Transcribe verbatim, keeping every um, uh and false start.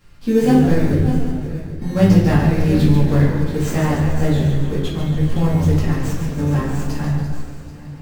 He was up early, and went about her usual work with the sad pleasure with which one performs a task for the last time.